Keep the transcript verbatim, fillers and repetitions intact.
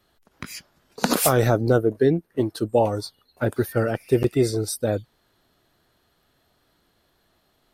I have never been into bars. I prefer activities instead.